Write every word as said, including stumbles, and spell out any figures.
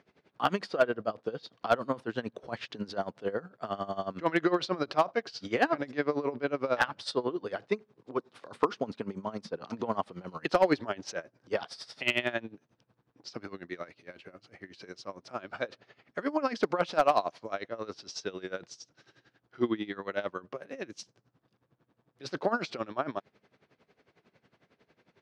I'm excited about this. I don't know if there's any questions out there. Um, Do you want me to go over some of the topics? Yeah. Kind of give a little bit of a... Absolutely. I think what our first one's going to be mindset. I'm going off of memory. It's always mindset. Yes. And some people are going to be like, yeah, Jones, I hear you say this all the time. But everyone likes to brush that off. Like, oh, this is silly. That's hooey or whatever. But it's, it's the cornerstone in my mind.